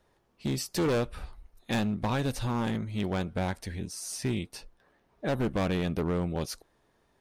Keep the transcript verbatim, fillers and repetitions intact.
He stood up, and by the time he went back to his seat, everybody in the room was